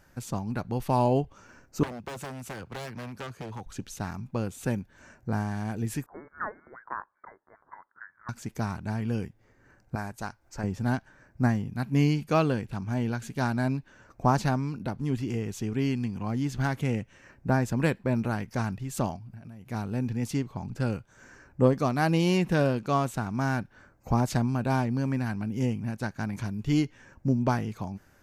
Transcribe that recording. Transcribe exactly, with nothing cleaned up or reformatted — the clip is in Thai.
สอง Double Fault ส่วนเปอร์เซ็นต์เสิร์ฟแรกนั้นก็คือ หกสิบสามเปอร์เซ็นต์ และลิซิลักษิกาได้เลยและจากชัยชนะในนัดนี้ก็เลยทำให้ลักษิกานั้นคว้าแชมป์ ดับเบิลยู ที เอ Series หนึ่งร้อยยี่สิบห้าเค ได้สำเร็จเป็นรายการที่สองในการเล่นเทนนิสอาชีพของเธอโดยก่อนหน้านี้เธอก็สามารถคว้าแชมป์มาได้เมื่อไม่นานมานี้เองนะจากการแข่งขันที่มุมไบของ